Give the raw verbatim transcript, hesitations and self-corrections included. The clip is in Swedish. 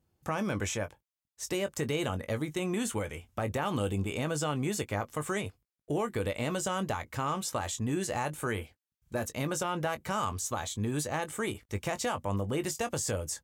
Prime membership. Stay up to date on everything newsworthy by downloading the Amazon Music app for free or go to amazon.com slash news ad free. That's amazon.com slash news ad free to catch up on the latest episodes